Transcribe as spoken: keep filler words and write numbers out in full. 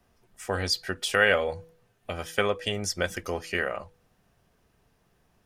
for his portrayal of a Philippines mythical hero.